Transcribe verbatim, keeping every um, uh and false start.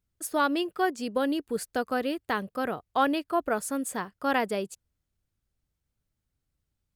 ସ୍ୱାମୀଙ୍କ ଜୀବନୀ ପୁସ୍ତକରେ ତାଙ୍କର ଅନେକ ପ୍ରଶଂସା କରାଯାଇଛି ।